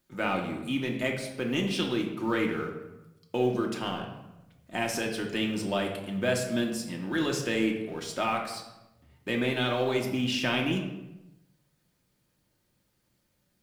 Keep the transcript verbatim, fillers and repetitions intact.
value, even exponentially greater over time. Assets are things like investments in real estate or stocks. They may not always be shiny,